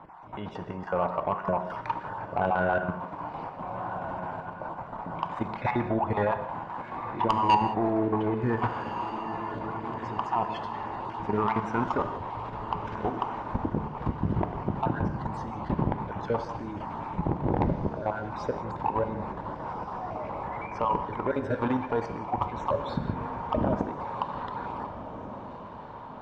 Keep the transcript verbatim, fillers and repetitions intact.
each of these are like an on-off. Um, the cable here is run along all the way here. It's attached to the line sensor. Oh. And as you can see, you can adjust the um, settings for rain. So if it rains heavily, basically watch the steps. Fantastic.